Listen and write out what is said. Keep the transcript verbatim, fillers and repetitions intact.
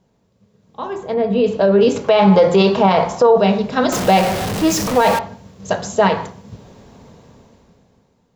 All his energy is already spent in the daycare, so when he comes back, he's quite subside.